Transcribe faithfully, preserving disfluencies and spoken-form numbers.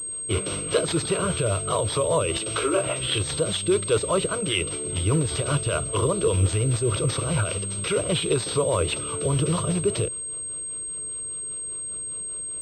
Das ist Theater, auch für euch. Crash ist das Stück, das euch angeht. Junges Theater, rund um Sehnsucht und Freiheit. Crash ist für euch. Und noch eine Bitte.